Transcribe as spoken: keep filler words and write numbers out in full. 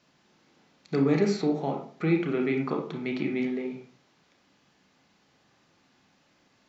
the weather's so hot pray to the rain god to make it rain leh